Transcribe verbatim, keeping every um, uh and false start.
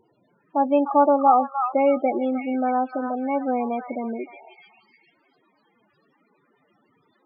I've been called a lot of very bad names in my lifetime, but never an academic.